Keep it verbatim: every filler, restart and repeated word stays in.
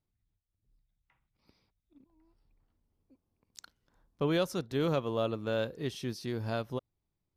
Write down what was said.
But we also do have a lot of the issues you have, like